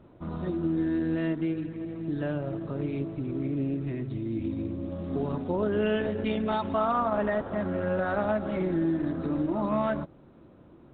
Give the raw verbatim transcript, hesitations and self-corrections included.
الذي لاقيت منهجي وقلت مقالة لا زلت